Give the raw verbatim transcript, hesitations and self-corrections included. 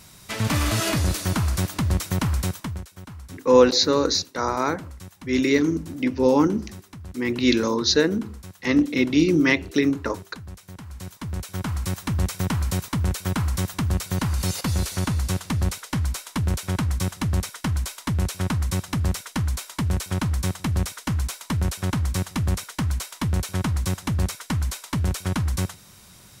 It also starred William Devon, Maggie Lawson, and Eddie McClintock.